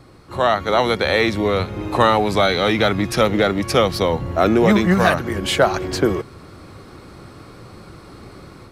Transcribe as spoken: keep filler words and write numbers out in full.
Cry, because I was at the age where crying was like, oh, you got to be tough, you got to be tough. So I knew you, I didn't you cry. You had to be in shock, too.